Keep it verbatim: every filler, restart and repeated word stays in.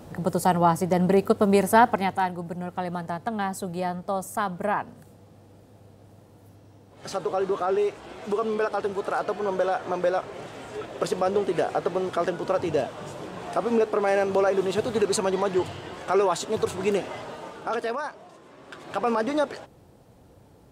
keputusan wasit. Dan berikut pemirsa pernyataan Gubernur Kalimantan Tengah Sugianto Sabran. Satu kali dua kali bukan membela Kalteng Putra ataupun membela membela Persib Bandung tidak, ataupun Kalteng Putra tidak. Tapi melihat permainan bola Indonesia itu tidak bisa maju-maju kalau wasitnya terus begini. Ah, kecewa. Kapan majunya?